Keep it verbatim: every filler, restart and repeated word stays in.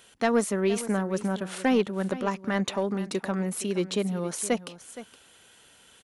That was the reason I was not afraid when the black man told me to come and see the djinn who was sick.